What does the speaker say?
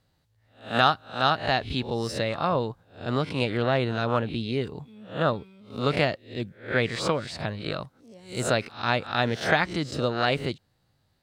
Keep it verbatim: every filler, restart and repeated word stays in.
Not not that people will say, oh, I'm looking at your light and I want to be you. No, look at the greater source kind of deal. It's like, I, I'm attracted to the life that